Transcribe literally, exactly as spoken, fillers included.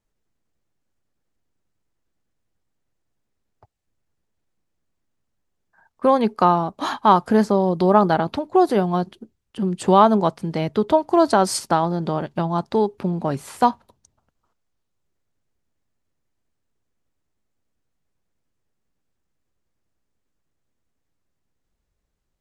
그러니까, 아, 그래서 너랑 나랑 톰 크루즈 영화 좀, 좀 좋아하는 것 같은데, 또 톰 크루즈 아저씨 나오는 너 영화 또 본 거 있어?